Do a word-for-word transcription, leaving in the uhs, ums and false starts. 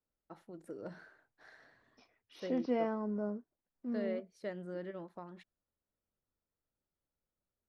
负责，所是这以就样的。嗯。对选择这种方式。